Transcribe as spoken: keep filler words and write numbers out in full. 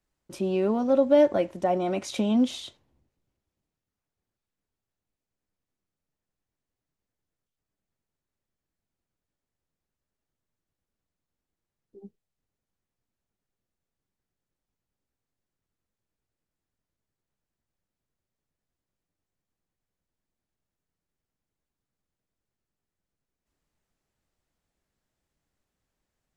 to you a little bit? Like the dynamics change?